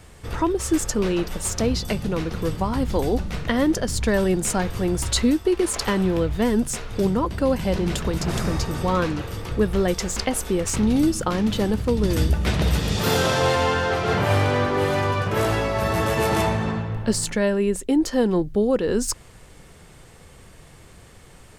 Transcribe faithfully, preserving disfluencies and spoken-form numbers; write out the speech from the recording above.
promises to lead a state economic revival, and Australian cycling's two biggest annual events will not go ahead in twenty twenty-one. With the latest S B S News, I'm Jennifer Liu. Australia's internal borders